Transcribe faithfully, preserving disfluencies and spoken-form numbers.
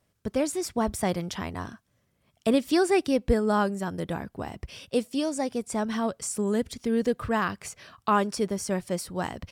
But there's this website in China, and it feels like it belongs on the dark web. It feels like it somehow slipped through the cracks onto the surface web.